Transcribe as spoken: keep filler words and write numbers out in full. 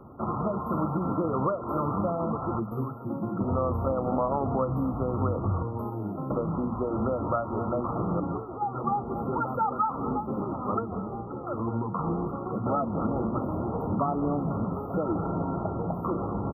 Gangsta with D J Rex, you know what I'm saying? You know what I'm saying? With my homeboy D J Rex. That D J Rex right here, Nation. Volume six.